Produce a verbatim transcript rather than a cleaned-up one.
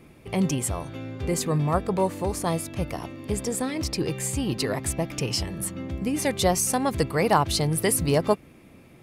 and diesel. This remarkable full-size pickup is designed to exceed your expectations. These are just some of the great options this vehicle